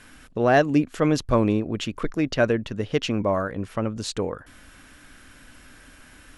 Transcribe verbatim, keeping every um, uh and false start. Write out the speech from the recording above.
The lad leaped from his pony, which he quickly tethered to the hitching bar in front of the store.